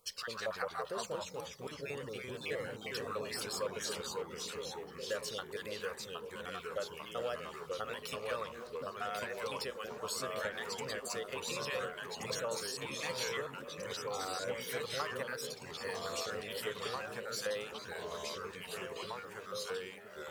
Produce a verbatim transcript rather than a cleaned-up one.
This one's we made a new here to release the service. That's not good either. That's not good either. But you know what? I'm going to keep going. I'm going to keep going. D J, we're sitting right next to me and say, hey, D J, because you next year, uh, for the podcast, and I'm sure you hear the podcast say,